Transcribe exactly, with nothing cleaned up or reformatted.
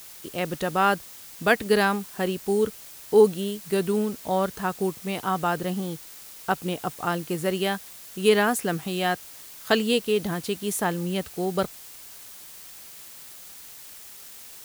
Abbott آباد، بٹھ gram, ہری پور، اوگی، گدون اور تھاکوٹ میں آباد رہیں اپنے افعال کے ذریعہ یہ راس لمحیات خلیے کے ڈھانچے کی سالمیت کو برقرار